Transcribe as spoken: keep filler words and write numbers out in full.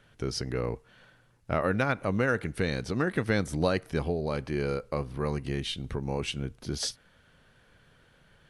this and go, uh, or not American fans. American fans like the whole idea of relegation promotion. It just,